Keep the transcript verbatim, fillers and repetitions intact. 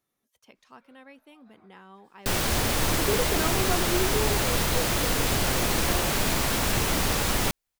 TikTok and everything, but now I